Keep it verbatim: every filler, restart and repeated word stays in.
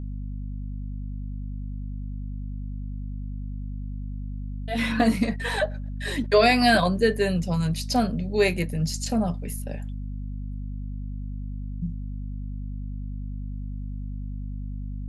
아니, 여행은 언제든 저는 추천, 누구에게든 추천하고 있어요.